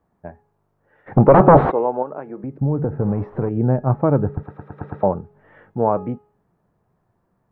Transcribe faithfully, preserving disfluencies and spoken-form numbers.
Împăratul Solomon a iubit multe femei străine afară de Faraon, Moabit,